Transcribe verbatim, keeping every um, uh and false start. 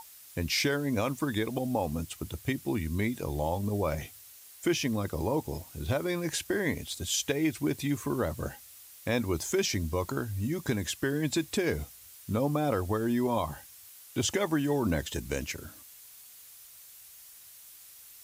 and sharing unforgettable moments with the people you meet along the way. Fishing like a local is having an experience that stays with you forever. And with Fishing Booker, you can experience it too, no matter where you are. Discover your next adventure.